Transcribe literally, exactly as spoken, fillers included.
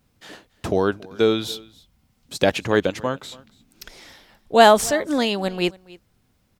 toward those statutory benchmarks? Well, certainly when we